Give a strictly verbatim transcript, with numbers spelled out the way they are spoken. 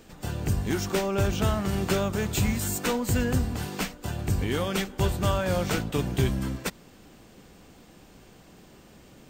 Już koleżanka wyciska łzy, ja nie poznaję, że to ty.